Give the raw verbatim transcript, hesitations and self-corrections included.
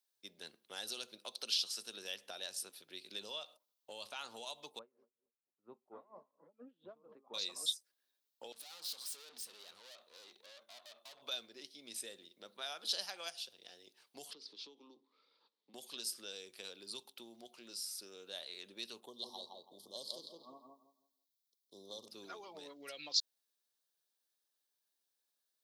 جدا. انا عايز اقول لك من اكتر الشخصيات اللي زعلت عليها اساسا في بريك، لان هو هو فعلا هو اب كويس، زوج كويس، اه هو ملوش ذنب في القصه اصلا. كويس. هو فعلا شخصيه مثاليه، يعني هو آه، آه، اب امريكي مثالي، ما ما بيعملش اي حاجه وحشه، يعني مخلص في شغله، مخلص ل- ك- لزوجته، مخلص ل- لبيته، كل حاجه، وفي الاخر لا و- برضه و- مات. ولما